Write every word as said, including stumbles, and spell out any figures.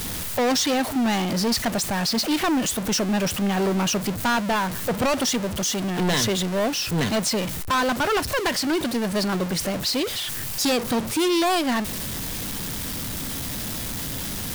όσοι έχουμε ζήσει καταστάσεις, είχαμε στο πίσω μέρος του μυαλού μας ότι πάντα ο πρώτος ύποπτος είναι ναι. ο σύζυγος, ναι. έτσι. Αλλά παρόλα αυτά, εντάξει, εννοείται ότι δεν θες να το πιστέψεις και το τι λέγαν